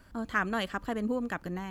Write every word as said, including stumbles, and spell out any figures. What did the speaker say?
เออถามหน่อยครับใครเป็นผู้กำกับกันแน่